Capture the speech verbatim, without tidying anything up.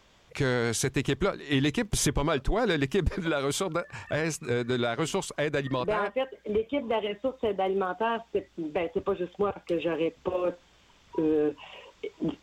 que cette équipe-là, et l'équipe, c'est pas mal toi, là, l'équipe de la ressource de, de la ressource aide alimentaire. Ben, en fait, l'équipe de la ressource aide alimentaire, c'est, ben, c'est pas juste moi, parce que j'aurais pas... Euh,